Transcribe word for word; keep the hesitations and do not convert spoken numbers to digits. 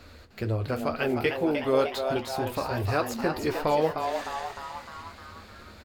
Genau, der Verein Gecko gehört mit zum Verein Herzkind e V